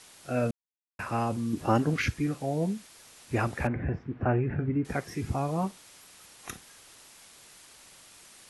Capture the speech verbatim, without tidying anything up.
äh, wir haben Verhandlungsspielraum, wir haben keine festen Tarife wie die Taxifahrer.